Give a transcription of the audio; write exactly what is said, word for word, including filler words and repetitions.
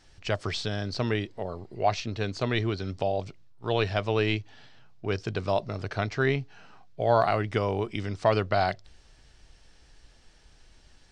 Jefferson, somebody, or Washington, somebody who was involved really heavily with the development of the country, or I would go even farther back